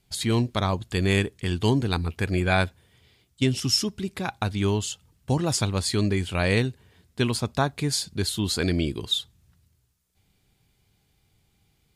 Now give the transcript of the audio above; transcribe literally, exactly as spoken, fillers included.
para obtener el don de la maternidad y en su súplica a Dios por la salvación de Israel de los ataques de sus enemigos.